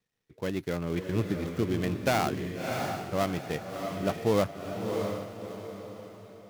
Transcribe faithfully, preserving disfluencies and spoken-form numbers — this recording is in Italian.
quelli che erano ritenuti disturbi mentali tramite la